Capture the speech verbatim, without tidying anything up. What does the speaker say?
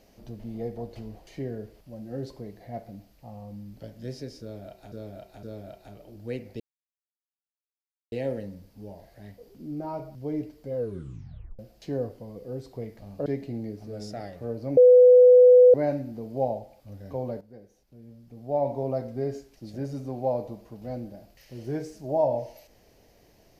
to be able to share when earthquake happened. Um, but this is a, a, a, a weight bearing wall, right? Not weight bearing. Share for earthquake. Uh, shaking is the side. Horizontal. When the wall okay. go like this. So if the wall go like this, so sure. This is the wall to prevent that. So this wall